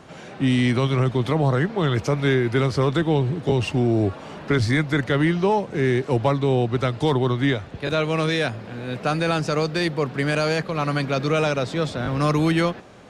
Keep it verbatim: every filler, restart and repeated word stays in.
y donde nos encontramos ahora mismo en el stand de, de Lanzarote con, con su presidente del Cabildo, eh, Osvaldo Betancor. Buenos días. ¿Qué tal? Buenos días. El stand de Lanzarote y por primera vez con la nomenclatura de La Graciosa. Es un orgullo